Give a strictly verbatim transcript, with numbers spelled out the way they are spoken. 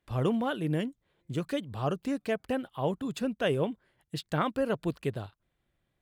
ᱵᱷᱟᱹᱲᱩᱢᱵᱷᱟᱜ ᱞᱤᱱᱟᱹᱧ ᱡᱚᱠᱷᱮᱡ ᱵᱷᱟᱨᱚᱛᱤᱭᱚ ᱠᱮᱯᱴᱮᱱ ᱟᱹᱣᱩᱴ ᱩᱪᱷᱟᱹᱱ ᱛᱟᱭᱚᱢ ᱥᱴᱟᱢᱯ ᱮ ᱨᱟᱹᱯᱩᱫ ᱠᱮᱫᱟ ᱾